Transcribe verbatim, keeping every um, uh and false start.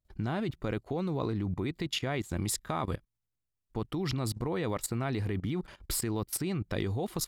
Навіть переконували любити чай замість кави. Потужна зброя в арсеналі грибів – псилоцин та його фосфорисовані